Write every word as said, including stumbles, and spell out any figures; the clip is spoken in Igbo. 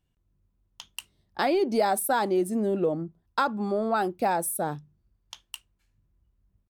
Anyị dị asaa n'ezinụlọ m, abụ m nwa nke asaa.